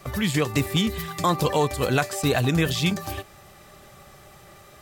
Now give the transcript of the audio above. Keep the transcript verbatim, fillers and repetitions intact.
Plusieurs défis, entre autres l'accès à l'énergie,